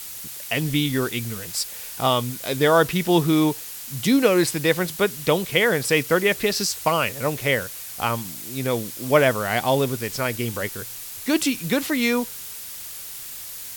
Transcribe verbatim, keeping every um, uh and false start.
envy your ignorance. Um, there are people who do notice the difference, but don't care and say thirty F P S is fine. I don't care. Um, you know, whatever. I, I'll live with it. It's not a game breaker. Good to, good for you.